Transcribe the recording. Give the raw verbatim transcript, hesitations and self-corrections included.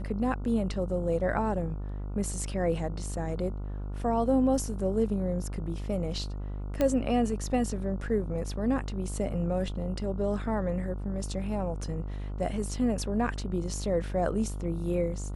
could not be until the later autumn, Missus Carey had decided, for although most of the living rooms could be finished, Cousin Anne's expensive improvements were not to be set in motion until Bill Harmon heard from Mister Hamilton that his tenants were not to be disturbed for at least three years.